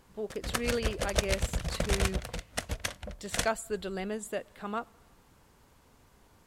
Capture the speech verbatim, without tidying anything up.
book. It's really, I guess, to discuss the dilemmas that come up